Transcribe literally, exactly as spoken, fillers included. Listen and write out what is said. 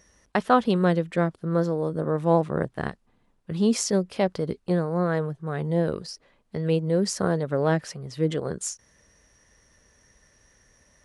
I thought he might have dropped the muzzle of the revolver at that, but he still kept it in a line with my nose and made no sign of relaxing his vigilance.